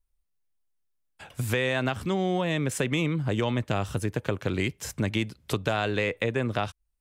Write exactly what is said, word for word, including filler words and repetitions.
ואנחנו מסיימים היום את החזית הכלכלית. נגיד תודה לעדן רך